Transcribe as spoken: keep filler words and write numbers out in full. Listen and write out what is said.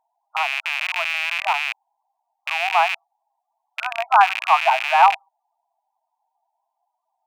อ่านหนังสือวันนี้หรือยังรู้ไหมเรื่องนี้กลายเป็นข่าวใหญ่ไปแล้ว